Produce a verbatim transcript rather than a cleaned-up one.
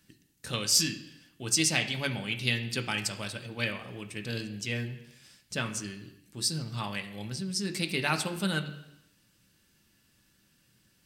可是我接下来一定会某一天就把你找过来说，哎、欸，喂，我觉得你今天这样子不是很好，哎、欸，我们是不是可以给大家充分的？